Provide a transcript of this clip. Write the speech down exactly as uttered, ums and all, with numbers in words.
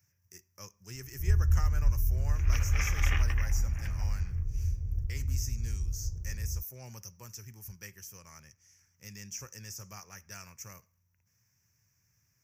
it, uh, if, if you ever comment on a forum, like let's say somebody writes something on A B C News, and it's a forum with a bunch of people from Bakersfield on it, and then tr- and it's about like Donald Trump.